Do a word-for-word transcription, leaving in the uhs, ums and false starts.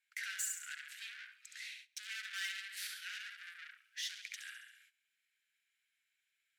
Carsten anfing, der meine Frage schenkte.